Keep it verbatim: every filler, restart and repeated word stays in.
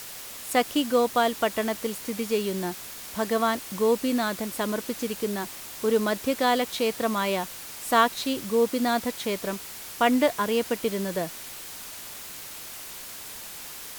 സഖിഗോപാൽ പട്ടണത്തിൽ സ്ഥിതിചെയ്യുന്ന ഭഗവാൻ ഗോപിനാഥൻ സമർപ്പിച്ചിരിക്കുന്ന ഒരു മധ്യകാല ക്ഷേത്രമായ സാക്ഷി ഗോപിനാഥക്ഷേത്രം പണ്ട് അറിയപ്പെട്ടിരുന്നത്